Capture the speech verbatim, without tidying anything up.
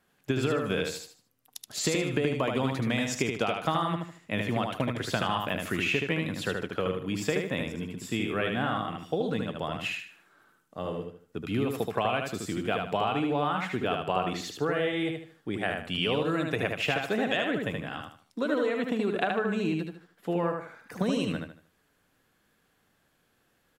deserve this. Save big by going to manscaped dot com, and if you want twenty percent off and free shipping, insert the code We Say Things. And you can see right now I'm holding a bunch of the beautiful products. Let's see, we've got body wash, we've got body spray, we have deodorant, they have chaps, they have everything now. Literally everything you would ever need for clean.